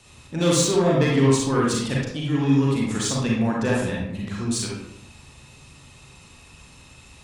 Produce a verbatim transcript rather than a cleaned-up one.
In those still ambiguous words, he kept eagerly looking for something more definite and conclusive.